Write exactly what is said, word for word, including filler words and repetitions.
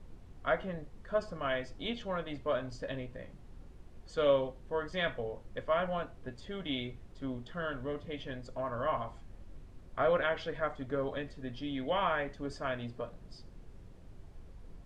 I can customize each one of these buttons to anything. So, for example, if I want the two D to turn rotations on or off, I would actually have to go into the G U I to assign these buttons.